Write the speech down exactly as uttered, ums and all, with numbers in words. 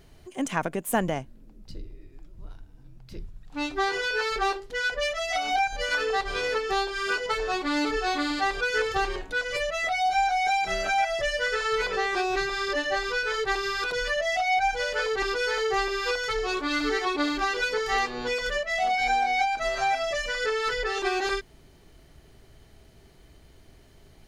and have a good Sunday. Two, one, two.